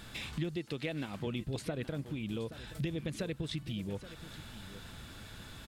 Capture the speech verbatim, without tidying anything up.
Gli ho detto che a Napoli può stare tranquillo, deve pensare positivo.